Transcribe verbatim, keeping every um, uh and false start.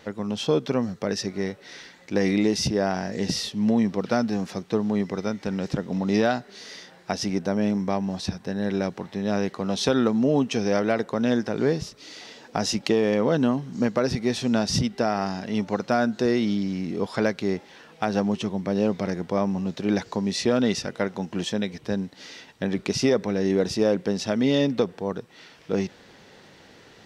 Con nosotros, me parece que la iglesia es muy importante, es un factor muy importante en nuestra comunidad, así que también vamos a tener la oportunidad de conocerlo mucho, de hablar con él tal vez. Así que bueno, me parece que es una cita importante y ojalá que haya muchos compañeros para que podamos nutrir las comisiones y sacar conclusiones que estén enriquecidas por la diversidad del pensamiento, por los